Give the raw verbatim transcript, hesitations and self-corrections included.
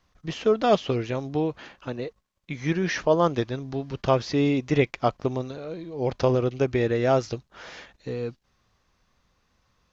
Bir soru daha soracağım. Bu hani yürüyüş falan dedin. Bu bu tavsiyeyi direkt aklımın e, ortalarında bir yere yazdım. Ee,